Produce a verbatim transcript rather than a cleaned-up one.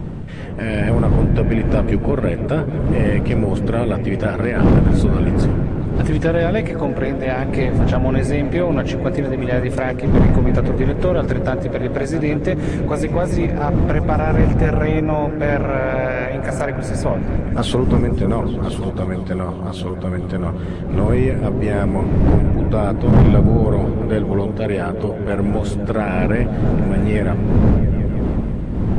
È una contabilità più corretta e che mostra l'attività reale del sodalizio. Attività reale che comprende anche, facciamo un esempio, una cinquantina di migliaia di franchi per il comitato direttore, altrettanti per il presidente, quasi quasi a preparare il terreno per eh, incassare questi soldi? Assolutamente no, assolutamente no, assolutamente no. Noi abbiamo computato il lavoro del volontariato per mostrare in maniera